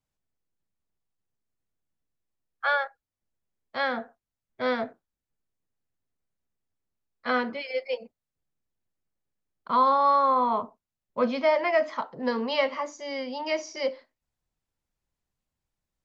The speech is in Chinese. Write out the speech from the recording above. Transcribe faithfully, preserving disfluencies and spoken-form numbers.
嗯嗯嗯，对对对。哦，我觉得那个炒冷面它是应该是